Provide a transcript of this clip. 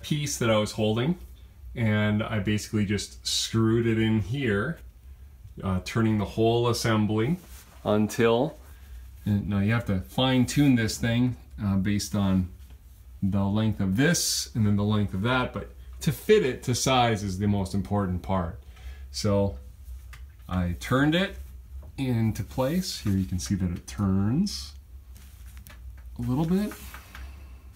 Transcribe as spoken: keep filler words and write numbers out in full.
piece that I was holding, and I basically just screwed it in here, uh, turning the whole assembly until, and now you have to fine tune this thing uh, based on the length of this and then the length of that, but to fit it to size is the most important part. So I turned it into place. Here you can see that it turns a little bit.